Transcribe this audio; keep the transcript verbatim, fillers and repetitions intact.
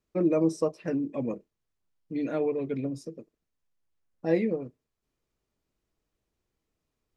لمس سطح القمر. مين أول راجل لمس سطح؟ أيوه.